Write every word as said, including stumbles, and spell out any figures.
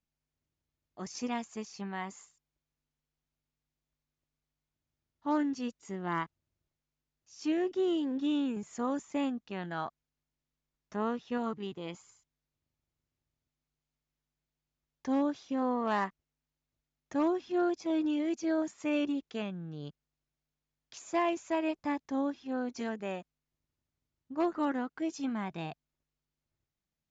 お知らせします。本日は衆議院議員総選挙の投票日です。投票は投票所入場整理券に記載された投票所でごごろくじまで